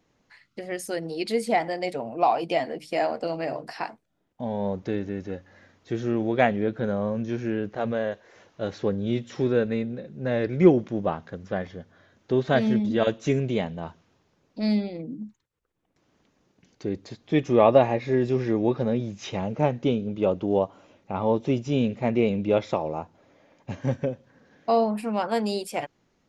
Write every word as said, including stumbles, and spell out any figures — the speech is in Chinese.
就是索尼之前的那种老一点的片，我都没有看。哦，对对对，就是我感觉可能就是他们，呃，索尼出的那那那六部吧，可能算是，都算是比嗯较经典的。嗯对，最最主要的还是就是我可能以前看电影比较多，然后最近看电影比较少了。哦，是吗？那你以前？